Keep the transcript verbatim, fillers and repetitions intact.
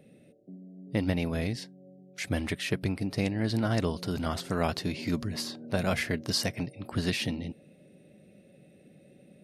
In many ways, Schmendrick's shipping container is an idol to the Nosferatu hubris that ushered the Second Inquisition in.